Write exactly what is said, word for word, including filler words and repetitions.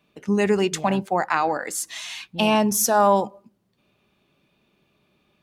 like literally twenty-four yeah. hours. Yeah. And so